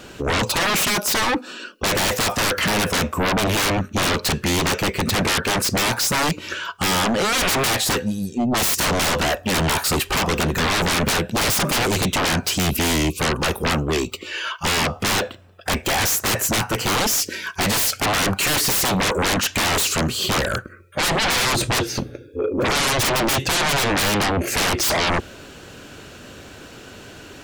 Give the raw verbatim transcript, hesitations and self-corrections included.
real title shot soon. Like, I thought they were kind of like grooming him, you know, to be like a contender against Moxley. Um, and a match that you, you still know that, you know, Moxley's probably going to go over him, but, you know, something that you can do on T V for like one week. Uh, but I guess that's not the case. I just, uh, I'm curious to see where Orange goes from here. Well, who knows with Orange will be throwing random fights on